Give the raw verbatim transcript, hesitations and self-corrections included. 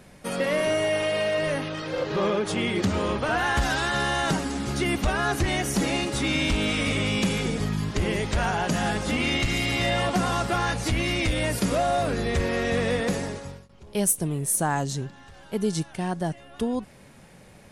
Vou te roubar, te fazer sentir. E cada dia eu volto a te escolher. Esta mensagem é dedicada a todo